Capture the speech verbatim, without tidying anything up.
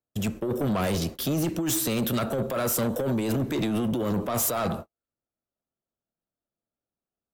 de pouco mais de quinze por cento na comparação com o mesmo período do ano passado.